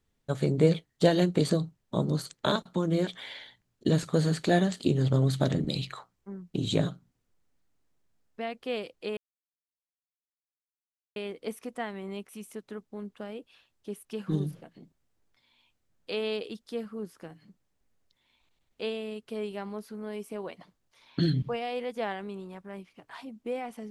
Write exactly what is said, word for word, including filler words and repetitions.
ofender, ya la empezó. Vamos a poner las cosas claras y nos vamos para el médico. Mm. Y ya. Vea que eh, eh, es que también existe otro punto ahí, que es que Mm, juzgan. Eh, ¿y qué juzgan? Eh, que digamos uno dice, bueno, mm, voy a ir a llevar a mi niña a planificar. Ay, vea, esa